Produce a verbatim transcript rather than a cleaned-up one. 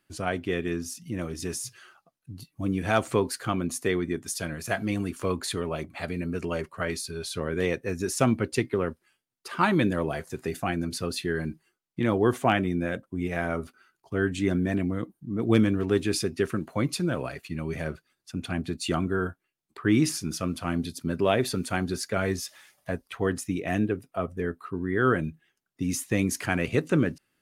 I get is, you know, is this, when you have folks come and stay with you at the center, is that mainly folks who are like having a midlife crisis, or are they, is it some particular time in their life that they find themselves here? And, you know, we're finding that we have clergy and men and w- women religious at different points in their life. You know, we have, sometimes it's younger priests, and sometimes it's midlife. Sometimes it's guys at towards the end of, of their career, and these things kind of hit them at